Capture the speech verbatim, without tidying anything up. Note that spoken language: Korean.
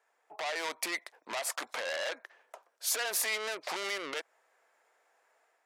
바이오틱 마스크팩, 센스 있는 국민 매